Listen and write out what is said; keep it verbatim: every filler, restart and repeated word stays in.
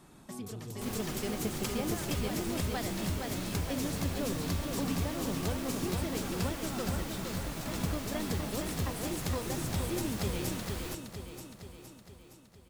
y promociones especiales que tenemos para ti, para ti. En nuestro showroom, ubicado en Golfo quince veinticuatro Concepción, comprando de dos a seis cuotas sin interés.